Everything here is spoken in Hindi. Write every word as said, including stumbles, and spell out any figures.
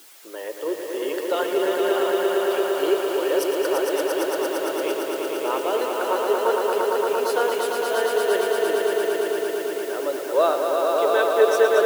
मैं तो देखता ही रह गया कि एक वयस्क खाते की तुलना में नाबालिग खाते पर कितनी सारी सुविधाएं मिल रही थी। मेरा मन हुआ कि मैं फिर से